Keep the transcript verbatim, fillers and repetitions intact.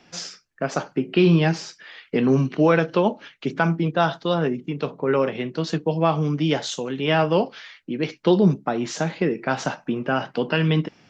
casas pequeñas en un puerto que están pintadas todas de distintos colores. Entonces vos vas un día soleado y ves todo un paisaje de casas pintadas totalmente